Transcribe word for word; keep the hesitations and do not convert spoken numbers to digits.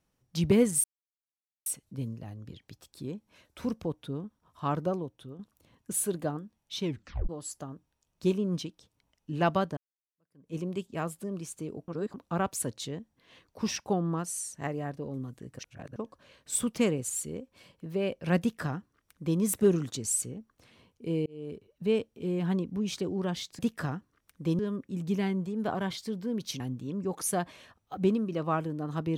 cibez denilen bir bitki, turp otu, hardal otu, ısırgan, şevk, bostan, gelincik, labada, bakın elimde yazdığım listeyi okuyorum, Arap saçı, kuşkonmaz, her yerde olmadığı kadar çok, su teresi ve radika, deniz börülcesi e, ve e, hani bu işle uğraştığım radika, denizim, ilgilendiğim ve araştırdığım için ilgilendiğim, yoksa benim bile varlığından haberim